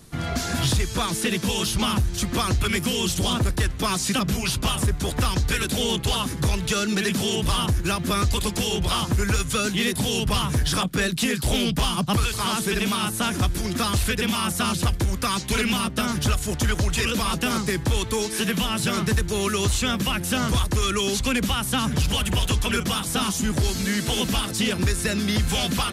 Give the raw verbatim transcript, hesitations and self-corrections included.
J'ai pensé les cauchemars, tu parles peu mes gauches droits. T'inquiète pas si ça bouge pas, c'est pour taper le trottoir. Grande gueule mais des gros bras, lapin contre cobra. Le level il est trop bas, je rappelle qui est le trompa. À Petra je fais des massacres, à Punta je fais des massages. La putain tous les matins, je la fourre tu les roules j'ai le matin. Tes potos c'est des vagins, t'es des bolos, je suis un vaccin. Boire de l'eau, je connais pas ça, je bois du Bordeaux comme le Barça. Je suis revenu pour repartir, mes ennemis vont partir.